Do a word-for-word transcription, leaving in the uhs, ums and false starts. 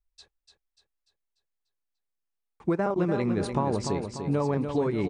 Without limiting this policy, no employee